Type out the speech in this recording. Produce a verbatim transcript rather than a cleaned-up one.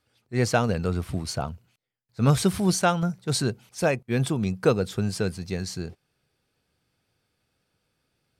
这些商人都是富商。什么是富商呢？就是在原住民各个村社之间是